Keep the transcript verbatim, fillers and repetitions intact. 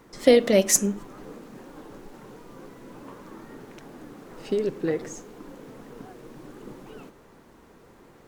Felplexen. Felplex.